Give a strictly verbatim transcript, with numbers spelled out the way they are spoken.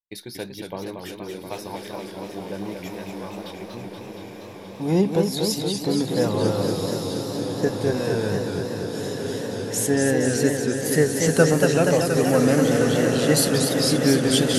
Est-ce que ça te dit par exemple que je te fasse rentrer dans un groupe d'amis que tu m'as avec nous? Oui, pas de souci, tu peux me faire euh, cette, euh, c'est- cette- cette- cet avantage-là parce que moi-même, j'ai j'ai- j'ai ce souci de, de chercher